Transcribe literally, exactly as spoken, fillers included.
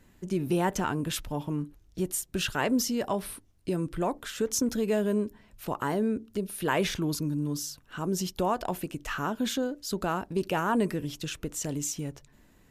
die Werte angesprochen. Jetzt beschreiben Sie auf Ihrem Blog Schürzenträgerin vor allem den fleischlosen Genuss, haben sich dort auf vegetarische, sogar vegane Gerichte spezialisiert.